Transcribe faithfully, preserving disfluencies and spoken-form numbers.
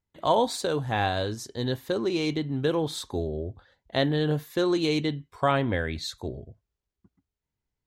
It also has an affiliated middle school and an affiliated primary school.